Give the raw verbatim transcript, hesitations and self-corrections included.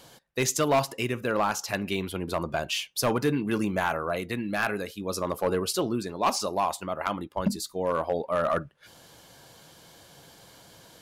they still lost eight of their last ten games when he was on the bench. So it didn't really matter, right? It didn't matter that he wasn't on the floor. They were still losing. A loss is a loss, no matter how many points you score or, hold, or, or